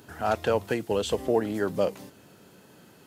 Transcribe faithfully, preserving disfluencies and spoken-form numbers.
I tell people it's a forty year boat.